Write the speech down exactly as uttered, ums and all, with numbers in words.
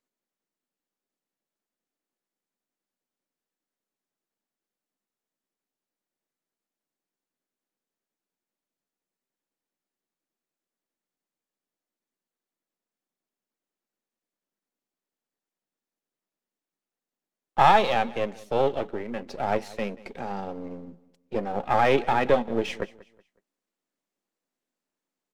I am in full agreement. I think, um, you know, I, I don't wish for